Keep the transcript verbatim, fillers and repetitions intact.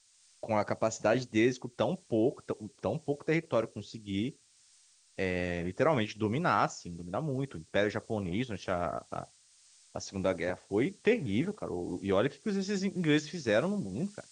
com a capacidade deles, com tão pouco, tão, tão pouco território, conseguir é, literalmente dominar, assim, dominar muito. O Império Japonês, a, a, a Segunda Guerra foi terrível, cara. E olha o que esses ingleses fizeram no mundo, cara.